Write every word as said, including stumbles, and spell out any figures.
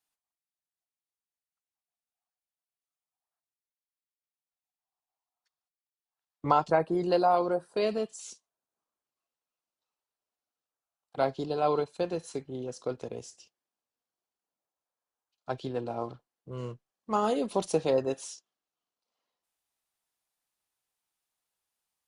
Ma tra Achille Lauro e Fedez, tra Achille Lauro e Fedez chi ascolteresti? Achille Lauro. Mm. Ma io forse Fedez.